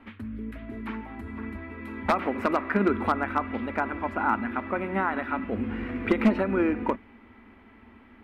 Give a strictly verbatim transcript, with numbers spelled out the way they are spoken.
ครับผมสำหรับเครื่องดูดควันนะครับผมในการทำความสะอาดนะครับก็ง่ายๆนะครับผมเพียงแค่ใช้มือกด